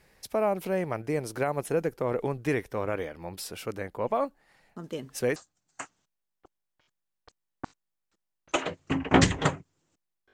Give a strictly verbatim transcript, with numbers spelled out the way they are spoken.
Parāda Freimana, dienas grāmatas redaktore un direktore arī ar mums šodien kopā. Labdien! Sveic!